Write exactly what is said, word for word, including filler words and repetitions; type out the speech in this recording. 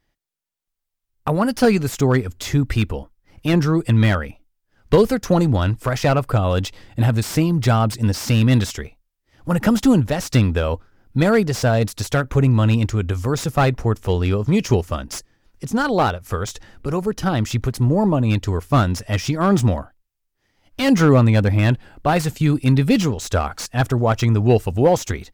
I want to tell you the story of two people, Andrew and Mary. Both are twenty-one, fresh out of college, and have the same jobs in the same industry. When it comes to investing, though, Mary decides to start putting money into a diversified portfolio of mutual funds. It's not a lot at first, but over time she puts more money into her funds as she earns more. Andrew, on the other hand, buys a few individual stocks after watching The Wolf of Wall Street,